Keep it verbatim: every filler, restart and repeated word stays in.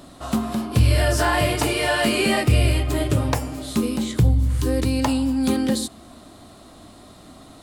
Ihr seid hier, ihr geht mit uns. Ich rufe die Linien des